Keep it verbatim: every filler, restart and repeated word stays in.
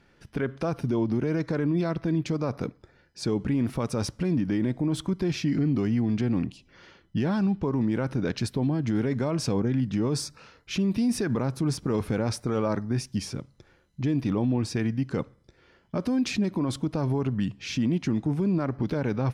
treptat de o durere care nu iartă niciodată. Se opri în fața splendidei necunoscute și îndoi un genunchi. Ea nu păru mirată de acest omagiu regal sau religios și întinse brațul spre o fereastră larg deschisă. Gentilomul se ridică. Atunci necunoscuta vorbi și niciun cuvânt n-ar putea reda